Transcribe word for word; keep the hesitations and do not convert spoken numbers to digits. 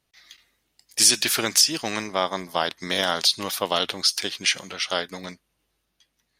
Diese Differenzierungen waren weit mehr als nur verwaltungstechnische Unterscheidungen.